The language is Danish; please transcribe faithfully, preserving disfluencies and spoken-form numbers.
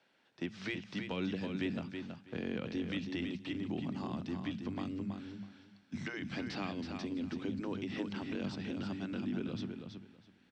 Det er vildt de bolde, han vinder, øh, og det er vildt det energiniveau, han har, og det er vildt hvor mange løb han tager, og man tænker, du kan ikke nå et hente ham der, og så hente ham han alligevel, og så videre.